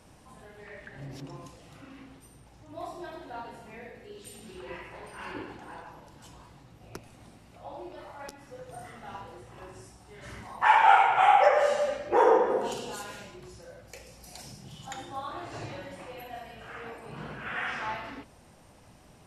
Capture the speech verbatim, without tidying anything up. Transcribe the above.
Most mental health is very age-related and adult. The only difference with mental health is because they're small. As long as you understand that they feel